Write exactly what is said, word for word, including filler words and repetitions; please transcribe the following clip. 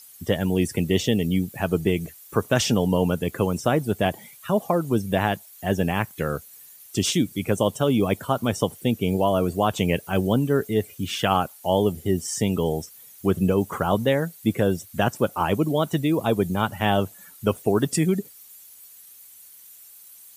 to Emily's condition, and you have a big professional moment that coincides with that. How hard was that as an actor to shoot? Because I'll tell you, I caught myself thinking while I was watching it, I wonder if he shot all of his singles with no crowd there, because that's what I would want to do. I would not have the fortitude.